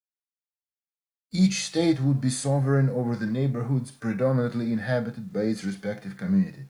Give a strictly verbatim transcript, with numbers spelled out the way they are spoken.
Each state would be sovereign over the neighborhoods predominantly inhabited by its respective community.